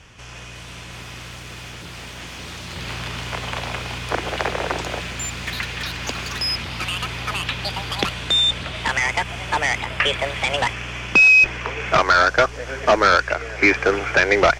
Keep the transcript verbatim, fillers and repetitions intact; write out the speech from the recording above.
America, America, Houston, standing by. America, America, Houston, standing by.